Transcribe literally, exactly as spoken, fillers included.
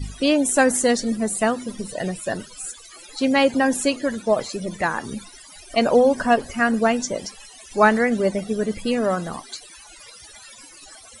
Being so certain herself of his innocence, she made no secret of what she had done, and all Coketown waited, wondering whether he would appear or not.